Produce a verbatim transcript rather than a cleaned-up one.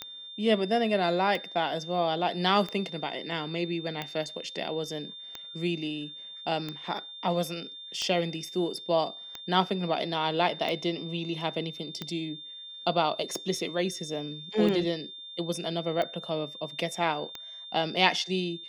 Yeah, but then again, I like that as well. I like now thinking about it now. Maybe when I first watched it, I wasn't really um ha- I wasn't sharing these thoughts, but now thinking about it now, I like that it didn't really have anything to do about explicit racism, or Mm. didn't it wasn't another replica of, of Get Out. Um, it actually